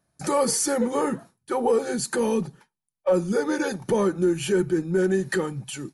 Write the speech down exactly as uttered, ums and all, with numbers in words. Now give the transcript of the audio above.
thus similar to what is called a limited partnership in many countries.